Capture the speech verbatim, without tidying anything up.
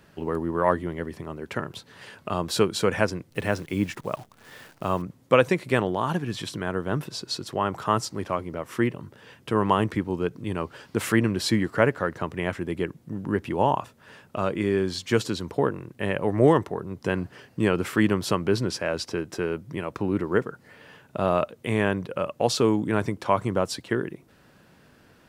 where we were arguing everything on their terms. Um, so so it hasn't it hasn't aged well. Um, but I think, again, a lot of it is just a matter of emphasis. It's why I'm constantly talking about freedom, to remind people that, you know, the freedom to sue your credit card company after they get rip you off uh, is just as important uh, or more important than, you know, the freedom some business has to, to you know, pollute a river. Uh, and uh, also, you know, I think talking about security.